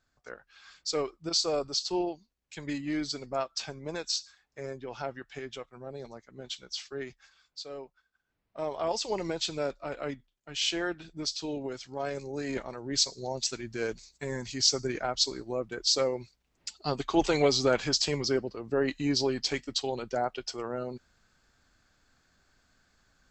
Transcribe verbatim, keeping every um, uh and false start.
there. So this uh, this tool can be used in about ten minutes, and you'll have your page up and running. And like I mentioned, it's free. So uh, I also want to mention that I, I I shared this tool with Ryan Lee on a recent launch that he did, and he said that he absolutely loved it. So uh, the cool thing was that his team was able to very easily take the tool and adapt it to their own